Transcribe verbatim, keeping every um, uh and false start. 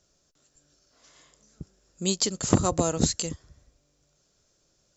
митинг в хабаровске